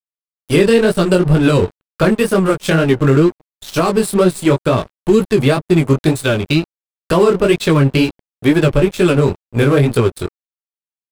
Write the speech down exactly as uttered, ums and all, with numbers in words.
ఏదైనా సందర్భంలో కంటి సంరక్షణ నిపుణుడు స్ట్రాబిస్మస్ యొక్క పూర్తి వ్యాప్తిని గుర్తించడానికి కవర్ పరీక్ష వంటి వివిధ పరీక్షలను నిర్వహించవచ్చు.